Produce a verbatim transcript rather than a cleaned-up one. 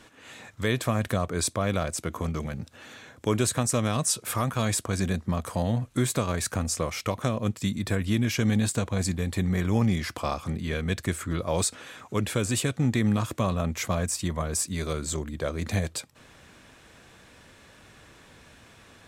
Weltweit gab es Beileidsbekundungen. Bundeskanzler Merz, Frankreichs Präsident Macron, Österreichs Kanzler Stocker und die italienische Ministerpräsidentin Meloni sprachen ihr Mitgefühl aus und versicherten dem Nachbarland Schweiz jeweils ihre Solidarität.